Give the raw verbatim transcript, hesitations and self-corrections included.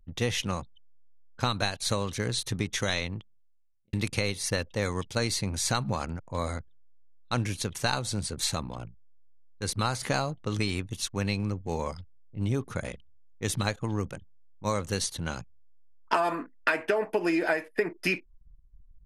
additional combat soldiers to be trained indicates that they're replacing someone or hundreds of thousands of someone. Does Moscow believe it's winning the war in Ukraine? Here's Michael Rubin. More of this tonight. Um, I don't believe, I think deep